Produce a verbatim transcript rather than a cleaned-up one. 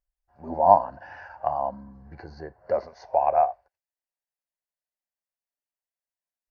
move on um, because it doesn't spot up.